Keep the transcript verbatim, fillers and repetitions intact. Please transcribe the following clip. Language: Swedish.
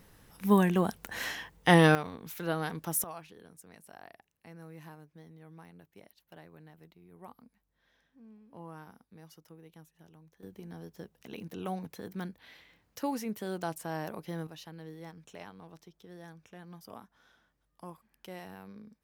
vår låt. Uh, för den har en passage i den som är så här: I know you haven't made your mind up yet, but I will never do you wrong. Mm. Och uh, men också tog det ganska så här lång tid innan vi typ, eller inte lång tid, men tog sin tid att så här, okej, okay, men vad känner vi egentligen och vad tycker vi egentligen och så. Och um,